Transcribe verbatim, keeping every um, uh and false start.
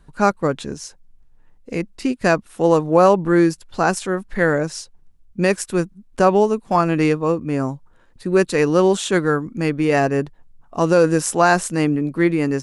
cockroaches. A teacup full of well-bruised plaster of Paris, mixed with double the quantity of oatmeal, to which a little sugar may be added, although this last named ingredient is